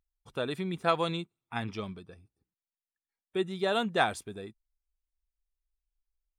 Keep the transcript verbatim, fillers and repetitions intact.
مختلفی می توانید انجام بدهید. به دیگران درس بدهید.